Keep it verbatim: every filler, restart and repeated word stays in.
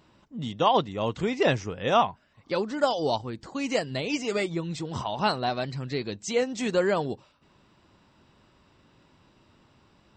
你到底要推荐谁啊？要知道我会推荐哪几位英雄好汉来完成这个艰巨的任务。